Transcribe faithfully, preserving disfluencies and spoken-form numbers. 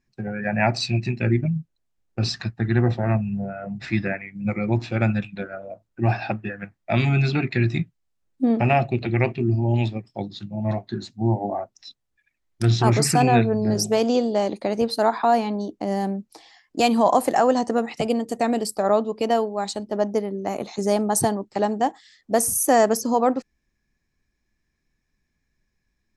يعني قعدت سنتين تقريبا. بس كانت تجربة فعلا مفيدة، يعني من الرياضات فعلا اللي الواحد حب يعملها. أما بالنسبة للكاراتيه مم. فأنا كنت جربته اللي هو وأنا صغير خالص، اللي هو أنا رحت أسبوع وقعدت. بس اه بشوف بص إن انا ال... بالنسبه لي ال- الكاراتيه بصراحه يعني آم، يعني هو اه في الاول هتبقى محتاج ان انت تعمل استعراض وكده وعشان تبدل ال- الحزام مثلا والكلام ده. بس بس هو برضو